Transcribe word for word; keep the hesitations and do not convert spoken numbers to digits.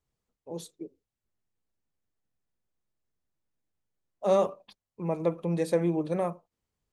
उसके अ, मतलब तुम जैसा भी बोल रहे ना,